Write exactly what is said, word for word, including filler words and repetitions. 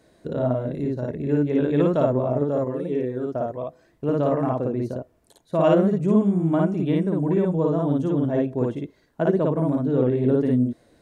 இது சாரி இருபது எழு எழுபத்தாறுரூவா அறுபத்தாறு ரூபாயில் எழுபத்தாறுரூவா எழுபத்தாறுரூவா நாற்பது பைசா. ஸோ அது வந்து ஜூன் மந்த் எண்டு முடியும் போது தான் கொஞ்சம் கொஞ்சம் ஹைக் போச்சு. அதுக்கப்புறம் வந்து ஒரு எழுபத்தஞ்சு